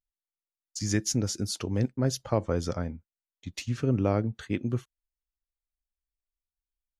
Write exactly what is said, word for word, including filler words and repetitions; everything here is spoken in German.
Sie setzen das Instrument meist paarweise ein, die tieferen Lagen treten bevor.